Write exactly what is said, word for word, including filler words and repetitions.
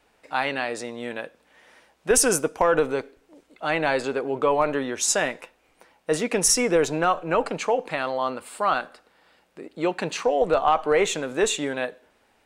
ionizing unit. This is the part of the ionizer that will go under your sink. As you can see, there's no, no control panel on the front. You'll control the operation of this unit